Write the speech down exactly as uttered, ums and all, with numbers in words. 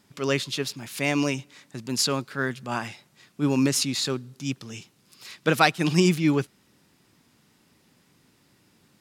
relationships my family has been so encouraged by. We will miss you so deeply. But if I can leave you with